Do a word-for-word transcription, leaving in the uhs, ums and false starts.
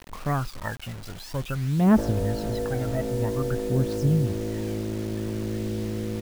cross-archings of such a massiveness as Kringle had never before seen.